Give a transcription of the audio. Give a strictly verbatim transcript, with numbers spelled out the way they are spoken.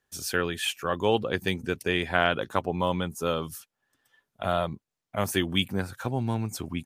necessarily struggled. I think that they had a couple moments of, um, I don't say weakness, a couple moments of weak